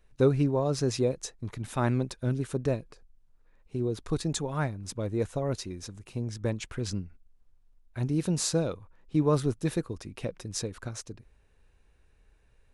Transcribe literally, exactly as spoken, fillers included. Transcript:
Though he was as yet in confinement only for debt, he was put into irons by the authorities of the King's Bench prison, and even so he was with difficulty kept in safe custody.